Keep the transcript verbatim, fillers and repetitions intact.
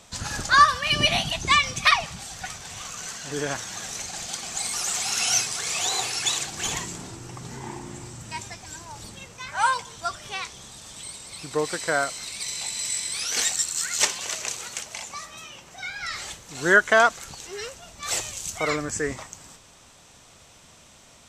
Oh man, we didn't get that in time. Yeah. Got stuck in the hole. Oh, broke a cat. You broke a cap. Rear cap? Mm-hmm. Hold on, let me see.